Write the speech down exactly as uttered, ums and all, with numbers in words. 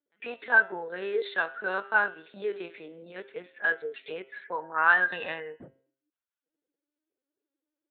pythagoreischer Körper, wie hier definiert, ist also stets formal reell.